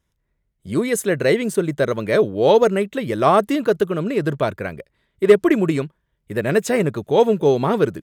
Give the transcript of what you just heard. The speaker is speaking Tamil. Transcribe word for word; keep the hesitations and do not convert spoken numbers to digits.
யுஎஸ்ல டிரைவிங் சொல்லித் தர்றவங்க ஓவர்நைட்ல எல்லாத்தையும் கத்துக்கணும்னு எதிர்பார்க்கறாங்க, இது எப்படி முடியும்? இத நனைச்சா எனக்கு கோவம் கோவமா வருது.